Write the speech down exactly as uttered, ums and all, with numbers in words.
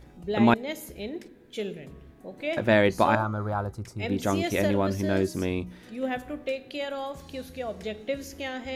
Blindness in children. Okay. Varied, but so, I am a reality T V junkie. Anyone who knows me. You have to take care of कि उसके objectives क्या है.